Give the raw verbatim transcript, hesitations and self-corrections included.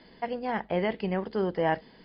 Eragina ederki neurtu dute arkeologoek.